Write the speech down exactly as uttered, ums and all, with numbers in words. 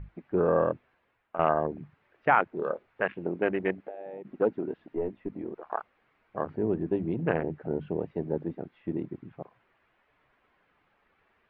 一个呃价格，但是能在那边待比较久的时间去旅游的话，啊，所以我觉得云南可能是我现在最想去的一个地方。